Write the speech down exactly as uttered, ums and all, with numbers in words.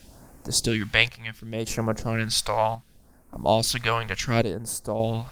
distill your banking information I'm going to try and install. I'm also going to try to install